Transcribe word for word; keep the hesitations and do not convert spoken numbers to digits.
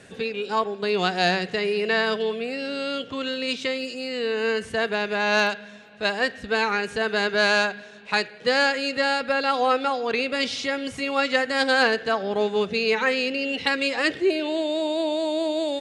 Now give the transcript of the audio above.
في الأرض وآتيناه من كل شيء سببا فأتبع سببا حتى إذا بلغ مغرب الشمس وجدها تغرب في عين حمئة